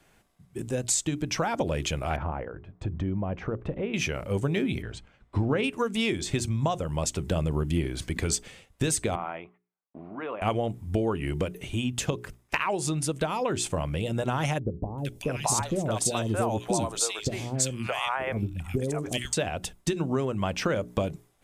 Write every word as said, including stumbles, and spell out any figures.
that stupid travel agent I hired to do my trip to Asia over New Year's. Great reviews. His mother must have done the reviews because this guy really, I won't bore you, but he took thousands of dollars from me, and then I had to buy stuff myself while I was overseas. So I am upset. Didn't ruin my trip, but